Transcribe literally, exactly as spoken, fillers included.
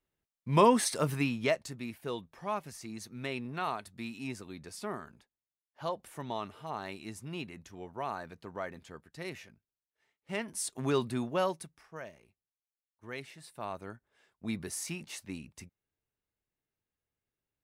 Most of the yet-to-be-filled prophecies may not be easily discerned. Help from on high is needed to arrive at the right interpretation. Hence, we'll do well to pray. Gracious Father, we beseech Thee to